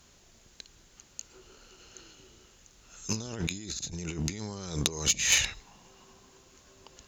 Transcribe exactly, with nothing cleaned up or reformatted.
наргиз нелюбимая дочь